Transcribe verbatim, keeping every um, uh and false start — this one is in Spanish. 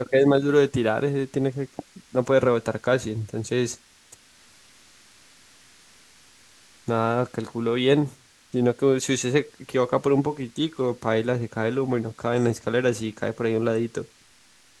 Lo que es más duro de tirar, ese tiene que, no puede rebotar casi. Entonces, nada, calculó bien. Sino que si usted se equivoca por un poquitico, paila, se cae el humo y no cae en la escalera, sí cae por ahí a un ladito.